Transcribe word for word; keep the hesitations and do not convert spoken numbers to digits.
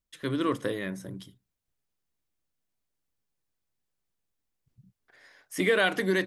Çıkabilir ortaya yani sanki. Sigara artık